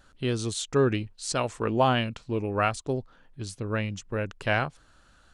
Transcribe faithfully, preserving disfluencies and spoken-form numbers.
He is a sturdy, self-reliant little rascal, is the range-bred calf.